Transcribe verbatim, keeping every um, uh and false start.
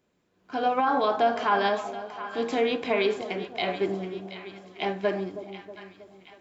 Colora Water Colours Furtere Paris and Avene Avene